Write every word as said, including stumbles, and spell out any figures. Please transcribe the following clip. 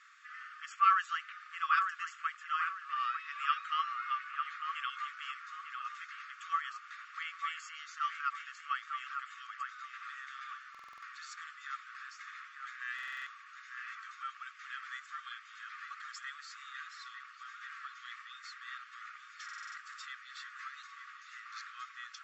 As far as, like, you know, after this fight tonight, uh, and the outcome of, you know, you being, you know, victorious, where you, where you see yourself after this fight, where you're looking forward to? Just going to be having the best day we got today, and do well whatever they throw at me. What can I stay with C S? So whoever they fight, wait for this man, it's a championship fight. Just go up there and try.